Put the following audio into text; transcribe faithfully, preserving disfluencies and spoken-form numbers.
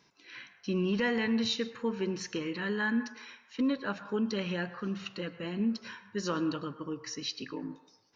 Die niederländische Provinz Gelderland findet aufgrund der Herkunft der Band besondere Berücksichtigung.